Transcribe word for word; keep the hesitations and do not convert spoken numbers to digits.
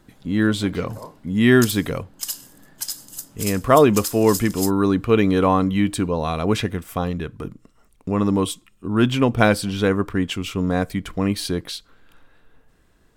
years ago, years ago. And probably before people were really putting it on YouTube a lot. I wish I could find it, but one of the most original passages I ever preached was from Matthew twenty-six.